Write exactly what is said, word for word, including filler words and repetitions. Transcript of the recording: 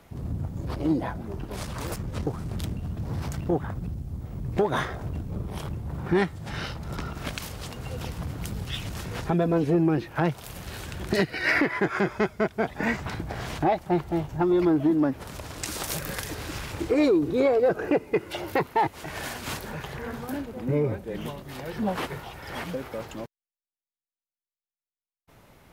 Enda. Puga. Puga. Puga. Heh. Hambe manzin manje. Hai. Hai, hai, hai. Hambe manzin manje. Eh, iya. Eh.